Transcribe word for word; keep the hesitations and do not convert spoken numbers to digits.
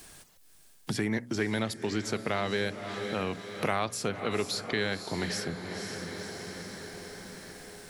Zejména z pozice právě práce v Evropské komisi.